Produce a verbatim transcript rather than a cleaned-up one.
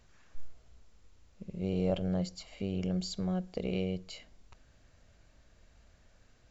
верность фильм смотреть